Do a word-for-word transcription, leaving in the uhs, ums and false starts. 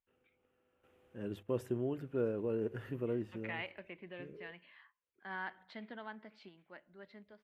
Eh, risposte multiple, quale... bravissimo. Ok, ok, ti do le opzioni. Uh, centonovantacinque, duecentosei,